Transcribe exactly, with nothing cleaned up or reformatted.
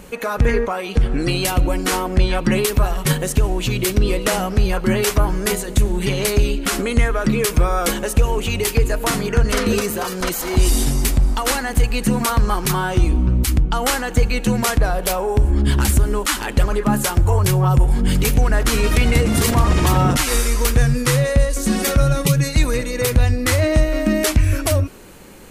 Pick a paper, me a go now, me a braver. Let's go, she did me a love, me a braver. Miss a two, hey, me never give up. Let's go, she did get her for me, don't release a message. I wanna take it to my mama, you. I wanna take it to my dada, oh. I so know, I don't want to pass and go, no, I go. They gonna give it to mama.